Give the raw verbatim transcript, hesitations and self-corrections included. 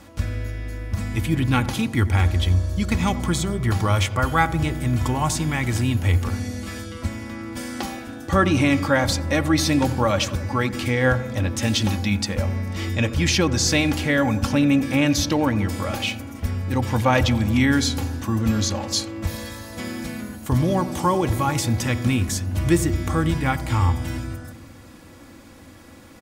If you did not keep your packaging, you can help preserve your brush by wrapping it in glossy magazine paper. Purdy handcrafts every single brush with great care and attention to detail. And if you show the same care when cleaning and storing your brush, it'll provide you with years of proven results. For more pro advice and techniques, visit Purdy dot com.